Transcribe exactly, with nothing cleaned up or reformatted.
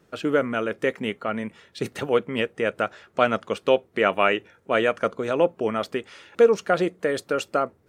syvemmälle tekniikkaan, niin sitten voit miettiä, että painatko stoppia vai, vai jatkatko ihan loppuun asti. Peruskäsitteistöstä